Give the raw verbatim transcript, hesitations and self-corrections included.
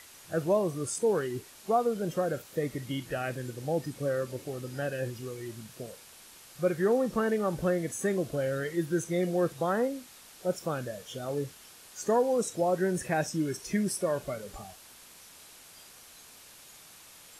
as well as the story, rather than try to fake a deep dive into the multiplayer before the meta has really even formed. But if you're only planning on playing it single player, is this game worth buying? Let's find out, shall we? Star Wars Squadrons casts you as two starfighter pilots.